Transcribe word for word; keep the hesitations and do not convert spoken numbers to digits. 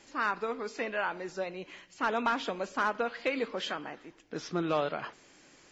سردار حسین رمضانی. سلام بر شما سردار، خیلی خوش آمدید. بسم الله الرحمن